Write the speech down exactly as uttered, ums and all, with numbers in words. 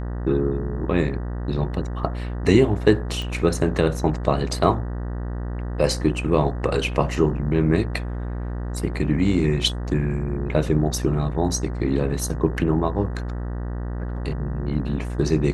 Euh, ouais, ils ont pas de bras. D'ailleurs, en fait, tu vois, c'est intéressant de parler de ça, parce que tu vois, on pa- je parle toujours du même mec, c'est que lui, euh, je te l'avais mentionné avant, c'est qu'il avait sa copine au Maroc, D'accord. et il faisait des